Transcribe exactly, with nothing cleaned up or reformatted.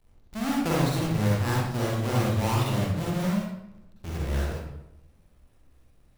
Aren't those people half the world water, you know? Yeah.